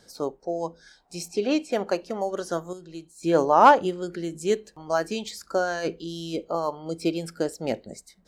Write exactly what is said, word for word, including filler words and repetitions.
по десятилетиям, каким образом выглядела и выглядит младенческая и материнская смертность.